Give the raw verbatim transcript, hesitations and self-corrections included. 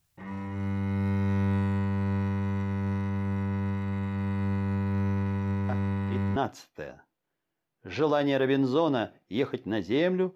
пятнадцатое. Желание Робинзона ехать на Землю